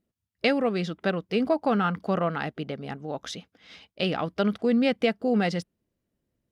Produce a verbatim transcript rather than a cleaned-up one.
Euroviisut peruttiin kokonaan koronaepidemian vuoksi. Ei auttanut kuin miettiä kuumeisesti